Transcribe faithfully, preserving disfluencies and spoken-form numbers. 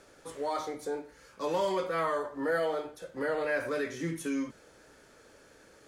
Washington, along with our Maryland Maryland Athletics YouTube.